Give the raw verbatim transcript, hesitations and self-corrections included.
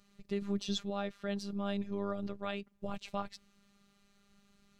which is why friends of mine who are on the right watch Fox